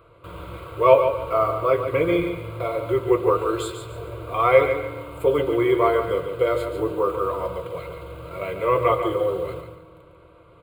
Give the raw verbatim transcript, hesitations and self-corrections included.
Well, uh, like many uh, good woodworkers, I fully believe I am the best woodworker on the planet, and I know I'm not the only one.